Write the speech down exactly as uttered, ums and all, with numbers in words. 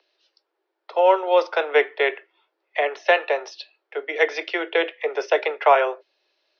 Thorne was convicted and sentenced to be executed in the second trial.